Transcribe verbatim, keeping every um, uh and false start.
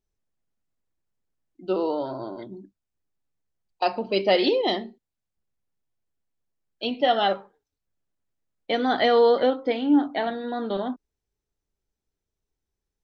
Do... A confeitaria? Então, ela, eu, não, eu, eu tenho, ela me mandou.